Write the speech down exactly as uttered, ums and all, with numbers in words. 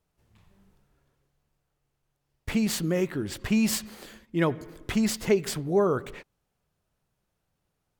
Peacemakers. Peace, you know, peace takes work.